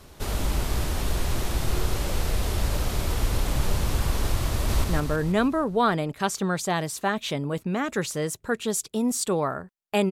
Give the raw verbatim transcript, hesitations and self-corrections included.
Number number one in customer satisfaction with mattresses purchased in-store. And